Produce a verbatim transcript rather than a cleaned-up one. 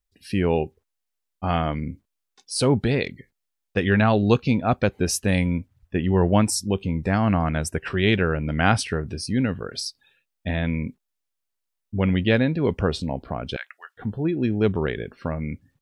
feel um, so big that you're now looking up at this thing that you were once looking down on as the creator and the master of this universe. And when we get into a personal project, we're completely liberated from